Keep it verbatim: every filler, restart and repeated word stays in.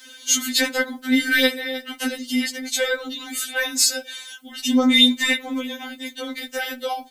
sufficiente a coprire tutte le richieste che c'erano di influenza ultimamente, come gli avevi detto anche te, dopo